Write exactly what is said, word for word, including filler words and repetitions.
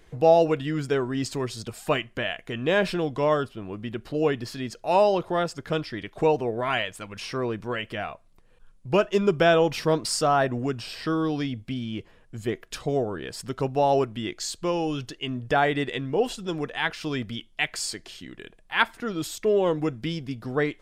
Cabal would use their resources to fight back, and National Guardsmen would be deployed to cities all across the country to quell the riots that would surely break out. But in the battle, Trump's side would surely be victorious. The Cabal would be exposed, indicted, and most of them would actually be executed. After the storm would be the Great